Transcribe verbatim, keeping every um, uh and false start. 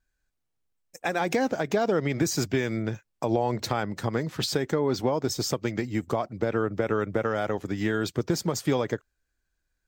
And I gather, I gather, I mean, this has been a long time coming for Seiko as well. This is something that you've gotten better and better and better at over the years, but this must feel like a